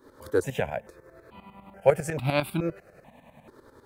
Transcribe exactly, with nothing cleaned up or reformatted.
auch der Sicherheit. Heute sind Häfen